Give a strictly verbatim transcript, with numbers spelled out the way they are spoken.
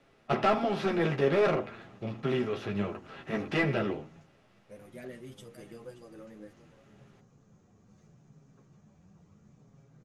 Estamos en el deber cumplido, señor. Entiéndalo. Pero ya le he dicho que yo vengo de la universidad.